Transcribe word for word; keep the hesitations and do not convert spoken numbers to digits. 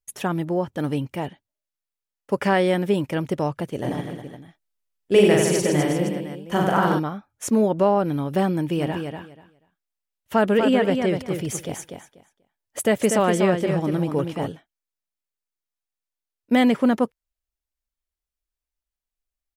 fram i båten och vinkar. På kajen vinkar de tillbaka till henne. Lilla syster Nelly, tant Alma, småbarnen och vännen Vera. Farbror Evert är ute på fiske. Steffi sa adjö till honom igår kväll. Människorna på